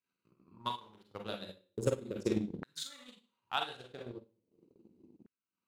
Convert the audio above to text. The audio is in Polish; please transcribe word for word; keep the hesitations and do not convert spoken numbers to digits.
mogą być problemy z aplikacjami publicznymi, ale że w ciągu